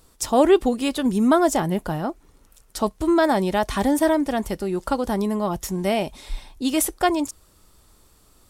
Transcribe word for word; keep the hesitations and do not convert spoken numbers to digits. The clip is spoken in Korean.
저를 보기에 좀 민망하지 않을까요? 저뿐만 아니라 다른 사람들한테도 욕하고 다니는 것 같은데 이게 습관인